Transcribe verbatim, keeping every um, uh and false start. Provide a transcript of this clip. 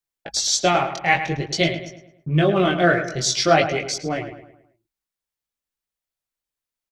stopped after the tenth. No one on Earth has tried to explain.